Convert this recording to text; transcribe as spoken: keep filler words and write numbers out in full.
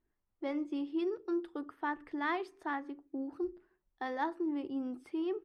Wenn Sie Hin- und Rückfahrt gleichzeitig buchen, erlassen wir Ihnen zehn